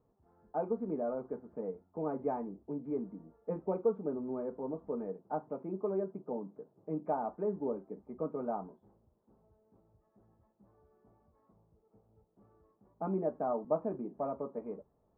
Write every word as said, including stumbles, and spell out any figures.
Algo similar a lo que sucede con Ayani, un G L D, el cual con su menú nueve podemos poner hasta cinco loyalty counters en cada place worker que controlamos. Aminatau va a servir para proteger